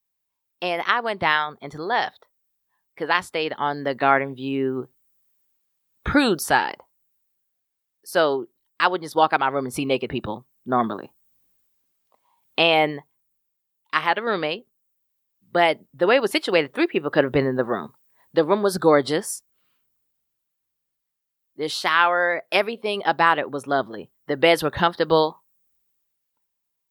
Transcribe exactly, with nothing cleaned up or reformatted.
And I went down and to the left because I stayed on the Garden View prude side. So I wouldn't just walk out my room and see naked people normally. And I had a roommate, but the way it was situated, three people could have been in the room. The room was gorgeous. The shower, everything about it was lovely. The beds were comfortable.